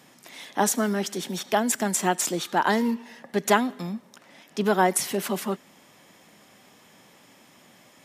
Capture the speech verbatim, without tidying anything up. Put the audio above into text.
Erstmal möchte ich mich ganz, ganz herzlich bei allen bedanken, die bereits für Frau Volk